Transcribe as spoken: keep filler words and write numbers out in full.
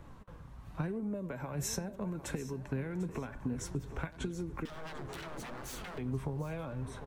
I remember how I sat on the table there in the blackness with patches of green before my eyes.